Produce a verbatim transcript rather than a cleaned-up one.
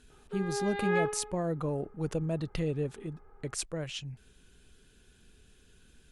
He was looking at Spargo with a meditative expression.